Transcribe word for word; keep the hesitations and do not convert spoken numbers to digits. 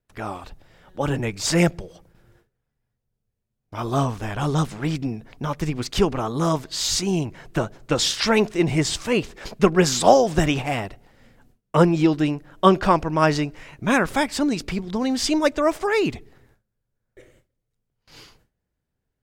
God, what an example. I love that. I love reading, not that he was killed, but I love seeing the, the strength in his faith, the resolve that he had. Unyielding, uncompromising. Matter of fact, some of these people don't even seem like they're afraid.